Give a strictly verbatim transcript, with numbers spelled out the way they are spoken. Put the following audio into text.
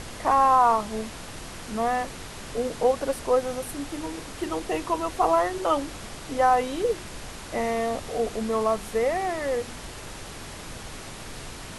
carro, né? Outras coisas assim que não, que não tem como eu falar não. E aí, é, o, o meu lazer